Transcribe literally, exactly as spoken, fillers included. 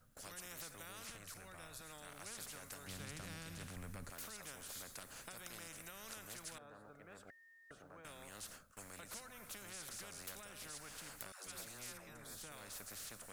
When he hath abounded toward us in all wisdom, verse eight, and prudence, having made known unto us the mystery of his will, according to his good pleasure which he purposed in himself,